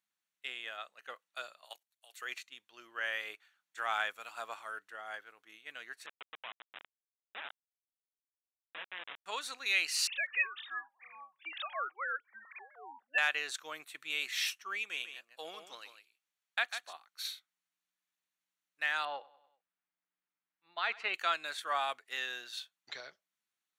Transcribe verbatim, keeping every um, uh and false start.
a uh, like a, a ul- Ultra H D Blu-ray drive. It'll have a hard drive. It'll be, you know, your typical. Supposedly a second piece of hardware that is going to be a streaming only Xbox. Now, my take on this, Rob, is okay.